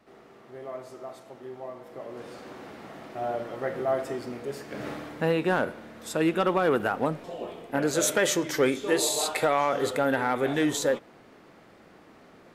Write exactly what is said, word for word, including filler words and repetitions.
realise that that's probably why we've got all this um, irregularities in the disc. There you go. So you got away with that one. And as a special treat, this car is going to have a new set